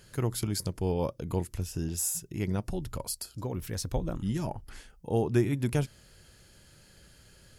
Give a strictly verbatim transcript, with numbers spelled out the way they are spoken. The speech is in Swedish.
Kan du också lyssna på Golf Plaisirs egna podcast. Golfresepodden. Ja, och det, du kanske